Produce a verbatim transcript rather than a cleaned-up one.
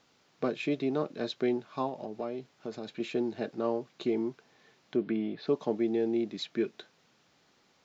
but she did not explain how or why her suspicions had now came to be so conveniently dispelled